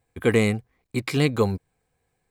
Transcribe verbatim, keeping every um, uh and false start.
कडेन इतलें गंभीर